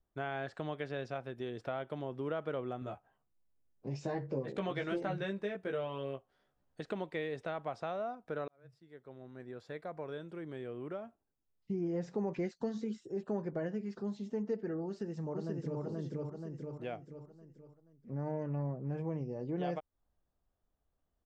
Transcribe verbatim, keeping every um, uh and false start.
Nada, es como que se deshace, tío. Y está como dura pero blanda. Exacto, Es como que es no que está al dente, pero es como que está pasada, pero a la vez sigue como medio seca por dentro y medio dura. sí, es como que es consis- es como que parece que es consistente, pero luego se Luego desmorona se en trozos. desmorona en trozos, en trozos. Ya. No, no, no es buena idea. Yo Y una vez, aparte,